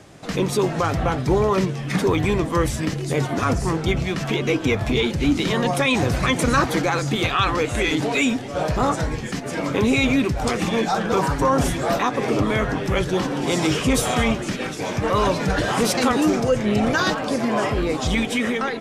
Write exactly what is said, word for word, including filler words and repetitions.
And so by, by going to a university that's not going to give you a P H D, they give P H D to entertainers. Frank Sinatra got a P H D, honorary P H D, huh? And here you, the president, the first African-American president in the history of this country. And you would not give him a P H D. You, you hear me?